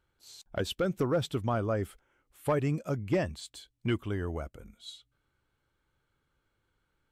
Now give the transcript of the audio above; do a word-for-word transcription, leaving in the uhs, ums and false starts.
I spent the rest of my life fighting against nuclear weapons.